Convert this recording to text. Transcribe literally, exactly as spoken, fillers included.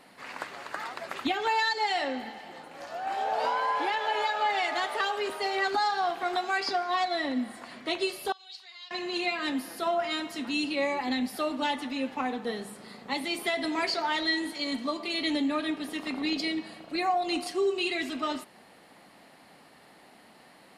Yahweh Aleph! Yahweh, Yahweh! That's how we say hello from the Marshall Islands. Thank you so much for having me here. I'm so amped to be here, and I'm so glad to be a part of this. As they said, the Marshall Islands is located in the Northern Pacific region. We are only two meters above